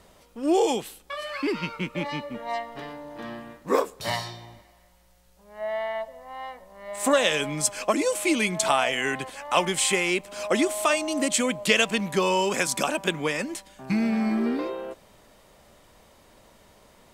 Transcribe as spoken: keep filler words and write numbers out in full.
Woof! Ruff! Friends, are you feeling tired, out of shape? Are you finding that your get up and go has got up and went? Hmm?